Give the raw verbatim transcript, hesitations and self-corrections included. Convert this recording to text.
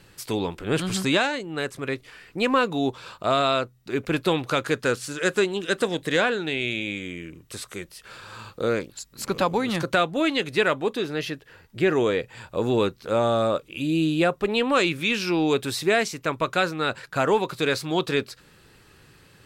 стулом, понимаешь? Uh-huh. Потому что я на это смотреть не могу. А, при том, как это... Это, это вот реальный, так сказать... Э, скотобойня. Скотобойня, где работают, значит, герои. Вот. А, и я понимаю, и вижу эту связь, и там показана корова, которая смотрит